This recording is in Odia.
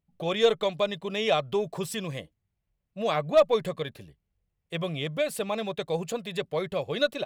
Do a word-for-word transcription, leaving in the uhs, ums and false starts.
କୋରିଅର୍ କମ୍ପାନୀକୁ ନେଇ ଆଦୌ ଖୁସି ନୁହେଁ। ମୁଁ ଆଗୁଆ ପଇଠ କରିଥିଲି, ଏବଂ ଏବେ ସେମାନେ ମୋତେ କହୁଛନ୍ତି ଯେ ପଇଠ ହୋଇନଥିଲା!